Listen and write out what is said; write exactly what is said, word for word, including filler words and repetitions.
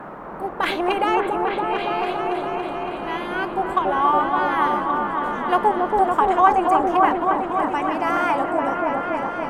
กูไปไม่ได้จริงๆนะกูขอร้องอ่ะแล้วกูกูขอโทษจริงๆที่แบบกูไปไม่ได้แล้วกูแบบ